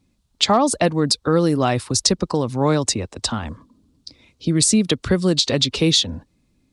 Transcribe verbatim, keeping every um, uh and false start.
Charles Edward's early life was typical of royalty at the time. He received a privileged education,